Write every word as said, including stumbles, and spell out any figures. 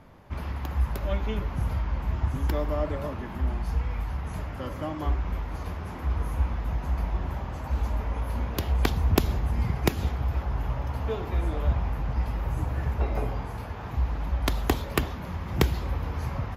Only you go about the hug if you want. That's come on. Still